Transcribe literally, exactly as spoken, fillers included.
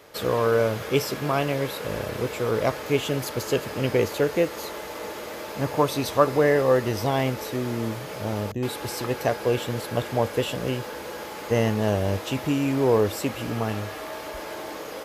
or uh, A S I C miners, uh, which are application-specific integrated circuits. And of course, these hardware are designed to uh, do specific calculations much more efficiently than uh, G P U or C P U mining.